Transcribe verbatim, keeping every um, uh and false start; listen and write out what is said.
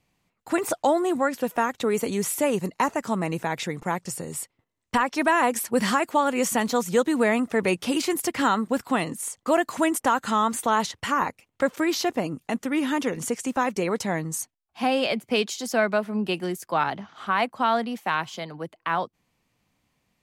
Quince only works with factories that use safe and ethical manufacturing practices. Pack your bags with high-quality essentials you'll be wearing for vacations to come with Quince. Go to quince.com slash pack for free shipping and three sixty-five day returns. Hey, it's Paige DeSorbo from Giggly Squad. High-quality fashion without